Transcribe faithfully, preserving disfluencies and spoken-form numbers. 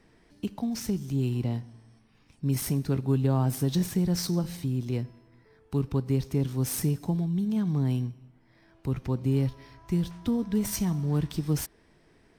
e conselheira. Me sinto orgulhosa de ser a sua filha, por poder ter você como minha mãe, por poder ter todo esse amor que você